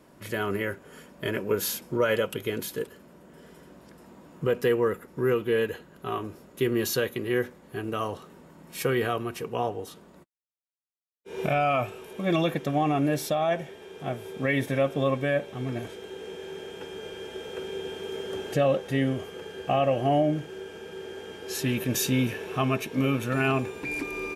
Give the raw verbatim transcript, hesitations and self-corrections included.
down here, and it was right up against it. But they work real good. Um, give me a second here and I'll show you how much it wobbles. Uh, we're going to look at the one on this side. I've raised it up a little bit. I'm going to tell it to auto home so you can see how much it moves around.